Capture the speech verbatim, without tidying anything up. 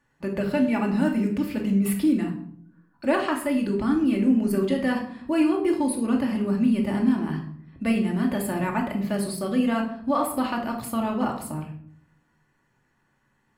التخلي عن هذه الطفلة المسكينة. راح السيد بان يلوم زوجته ويوبخ صورتها الوهمية أمامه، بينما تسارعت أنفاس الصغيرة وأصبحت أقصر وأقصر.